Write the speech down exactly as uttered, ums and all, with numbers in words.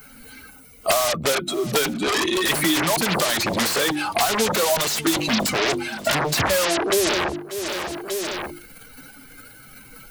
Uh, that, that if he is not invited, you say, I will go on a speaking tour and tell all.